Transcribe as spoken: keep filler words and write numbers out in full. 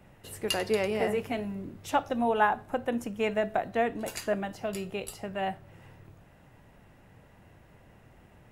It's a good idea, yeah. Because you can chop them all up, put them together, but don't mix them until you get to the